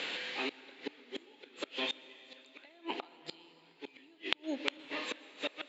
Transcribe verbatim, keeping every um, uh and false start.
эм один ютуб.